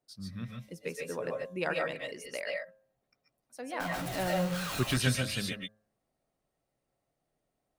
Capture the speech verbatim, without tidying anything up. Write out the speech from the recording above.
Mm-hmm. Is basically what it, the argument is there. So yeah, um, which is interesting.